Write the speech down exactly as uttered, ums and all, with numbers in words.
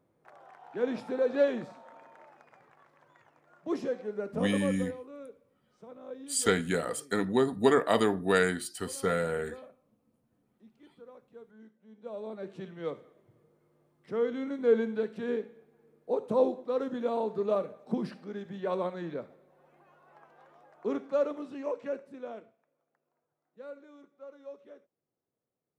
Geliştireceğiz. Bu şekilde tanıma dayalı sanayi say yes. And what, what are other ways to say iki Trakya büyüklüğünde alan ekilmiyor. Köylünün elindeki o tavukları bile aldılar kuş gribi yalanıyla. Irklarımızı yok ettiler. Yerli ırkları yok ettiler.